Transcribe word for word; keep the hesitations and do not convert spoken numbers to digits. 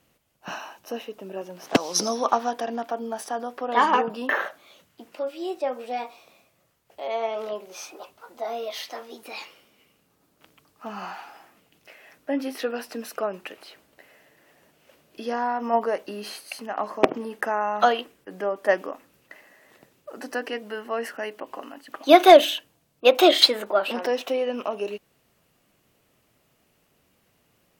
Co się tym razem stało? Znowu awatar napadł na stado po raz tak. drugi? I powiedział, że e, nigdy się nie poddajesz, to widzę. Oh, będzie trzeba z tym skończyć. Ja mogę iść na ochotnika Oj. do tego. To tak jakby wojska i pokonać go. Ja też. Ja też się zgłaszam. No to jeszcze jeden ogier.